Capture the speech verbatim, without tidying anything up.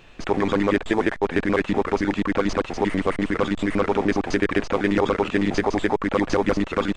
Wspomniał zanim człowiek odwiednąć go propozycji pytali stać swoich niezważnych razlicznych narodów nie są pozytywne przedstawienia o zarządzeniu innego susiego pytające objaśnić razliczne